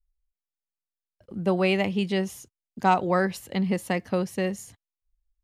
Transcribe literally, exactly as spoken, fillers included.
the way that he just got worse in his psychosis